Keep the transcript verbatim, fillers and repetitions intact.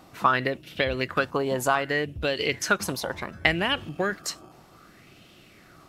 find it fairly quickly as I did, but it took some searching. And that worked